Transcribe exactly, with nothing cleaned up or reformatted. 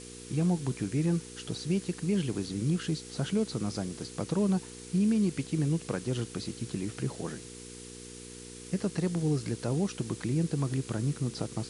Я мог быть уверен, что Светик, вежливо извинившись, сошлется на занятость патрона и не менее пяти минут продержит посетителей в прихожей. Это требовалось для того, чтобы клиенты могли проникнуться атмосферой